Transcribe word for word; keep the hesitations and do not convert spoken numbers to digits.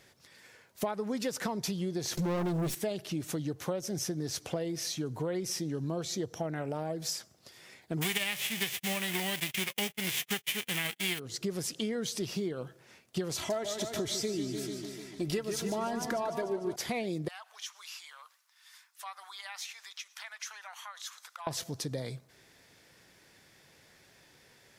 Father, we just come to you this morning. We thank you for your presence in this place, your grace and your mercy upon our lives. And we'd ask you this morning, Lord, that you'd open the scripture in our ears. Give us ears to hear. Give us hearts to perceive. And give us minds, God, that will retain that which we hear. Father, we ask you that you penetrate our hearts with the gospel today.